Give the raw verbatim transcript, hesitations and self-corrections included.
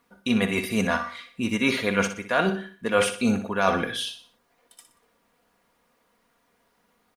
y Medicina y dirige el Hospital de los Incurables.